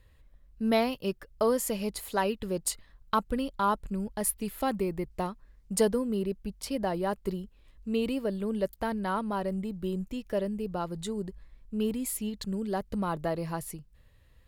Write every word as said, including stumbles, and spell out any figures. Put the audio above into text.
ਮੈਂ ਇੱਕ ਅਸਹਿਜ ਫ਼ਲਾਈਟ ਵਿੱਚ ਆਪਣੇ ਆਪ ਨੂੰ ਅਸਤੀਫਾ ਦੇ ਦਿੱਤਾ ਜਦੋਂ ਮੇਰੇ ਪਿੱਛੇ ਦਾ ਯਾਤਰੀ ਮੇਰੇ ਵੱਲੋਂ ਲੱਤਾਂ ਨਾ ਮਾਰਨ ਦੀ ਬੇਨਤੀ ਕਰਨ ਦੇ ਬਾਵਜੂਦ ਮੇਰੀ ਸੀਟ ਨੂੰ ਲੱਤ ਮਾਰਦਾ ਰਿਹਾ ਸੀ।